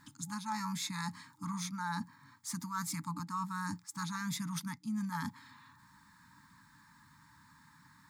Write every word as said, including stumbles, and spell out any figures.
Zdarzają się różne sytuacje pogodowe, zdarzają się różne inne